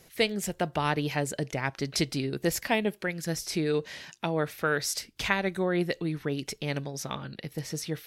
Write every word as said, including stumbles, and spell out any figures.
things that the body has adapted to do. This kind of brings us to our first category that we rate animals on. If this is your